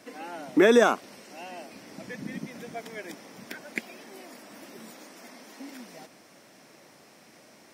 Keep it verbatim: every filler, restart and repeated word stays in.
मेलिया